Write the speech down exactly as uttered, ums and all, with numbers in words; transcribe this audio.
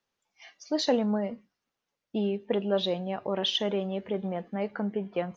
Слышали мы и предложения о расширении предметной компетенции.